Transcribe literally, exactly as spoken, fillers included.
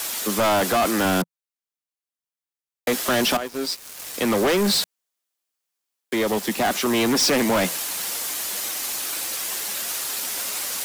We've uh, gotten uh, eight franchises in the wings. Be able to capture me in the same way.